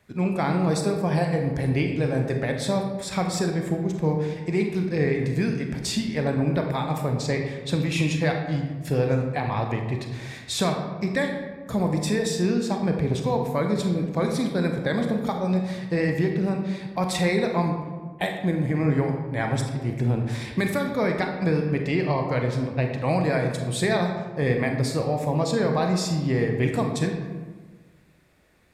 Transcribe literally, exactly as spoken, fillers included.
Nogle gange, og i stedet for at have en panel eller en debat, så har vi sætter vi fokus på et enkelt øh, individ, et parti eller nogen, der brænder for en sag, som vi synes her i Fædrelandet er meget vigtigt. Så i dag kommer vi til at sidde sammen med Peter Skaarup, folketingsmedlem for Danmarksdemokraterne øh, i virkeligheden, og tale om alt mellem himmel og jord, nærmest i virkeligheden. Men før vi går i gang med, med det og gør det sådan rigtig ordentligt og introducere øh, manden, der sidder over for mig, så vil jeg jo bare lige sige øh, velkommen til.